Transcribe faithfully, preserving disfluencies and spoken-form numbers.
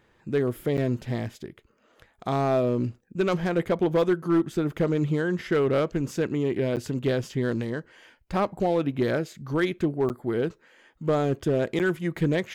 They are fantastic. Um, then I've had a couple of other groups that have come in here and showed up and sent me uh, some guests here and there. Top quality guests, great to work with, but uh, Interview Connection